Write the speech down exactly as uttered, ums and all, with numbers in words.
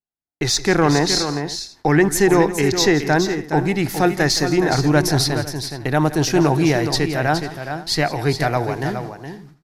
Eskerronez, olentzero etxeetan ogirik falta ezedin arduratzen zen. Eramaten zuen ogia etxeetara, zea hogeita lauan, eh?